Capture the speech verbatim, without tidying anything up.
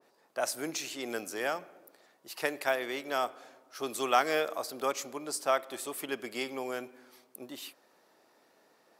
Das wünsche ich Ihnen sehr. Ich kenne Kai Wegner schon so lange aus dem Deutschen Bundestag durch so viele Begegnungen und ich